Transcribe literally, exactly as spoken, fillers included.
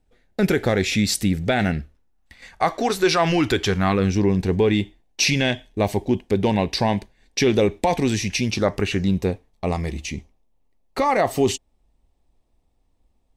între care și Steve Bannon. A curs deja multă cerneală în jurul întrebării cine l-a făcut pe Donald Trump cel de-al patruzeci și cincilea președinte al Americii. Care a fost